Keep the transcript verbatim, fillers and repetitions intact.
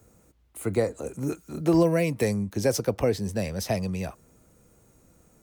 Forget the, the Lorraine thing, because that's like a person's name. That's hanging me up.